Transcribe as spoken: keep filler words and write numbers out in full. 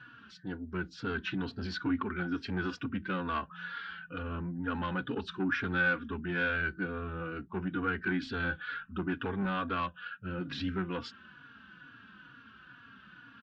vlastně vůbec činnost neziskových organizací nezastupitelná. Máme to odzkoušené v době covidové krize, v době tornáda, dříve vlastně